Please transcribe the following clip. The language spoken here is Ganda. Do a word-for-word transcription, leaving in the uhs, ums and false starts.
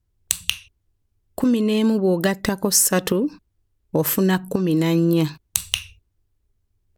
kkumi n'emu bw'ogattako ssatu ofuna kkumi na nnya.